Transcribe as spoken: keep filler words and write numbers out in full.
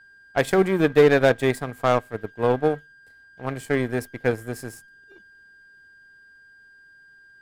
I showed you the data.json file for the global. I want to show you this because this is